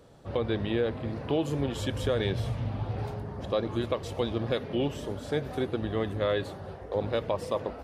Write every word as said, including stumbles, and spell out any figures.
Pandemia aqui em todos os municípios cearenses. O Estado, inclusive, está disponibilizando recursos, são cento e trinta milhões de reais, vamos repassar para